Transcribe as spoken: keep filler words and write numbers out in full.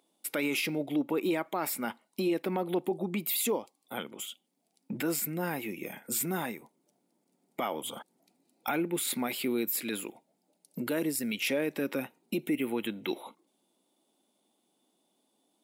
Стоящему глупо и опасно, и это могло погубить все, Альбус. Да знаю я, знаю. Пауза. Альбус смахивает слезу. Гарри замечает это и переводит дух.